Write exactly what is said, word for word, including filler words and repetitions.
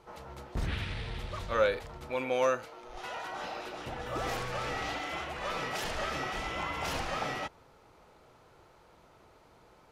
Alright, one more.